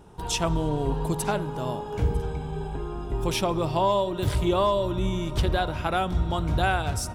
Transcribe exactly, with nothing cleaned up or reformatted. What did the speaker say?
چم و کتر دارد. خوشا به حال خیالی که در حرم مانده است،